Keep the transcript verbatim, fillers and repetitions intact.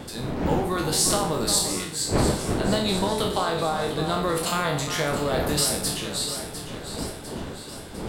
over the sum of the speeds. And then you multiply by the number of times you travel that distance, which is